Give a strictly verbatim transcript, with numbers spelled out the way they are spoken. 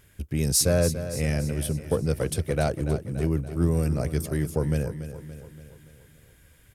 being said, and it was important that if I took it out, you wouldn't, it would ruin like a three or four minute